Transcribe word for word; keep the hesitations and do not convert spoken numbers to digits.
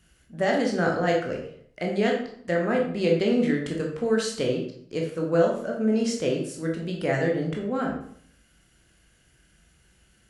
That is not likely, and yet there might be a danger to the poor state if the wealth of many states were to be gathered into one.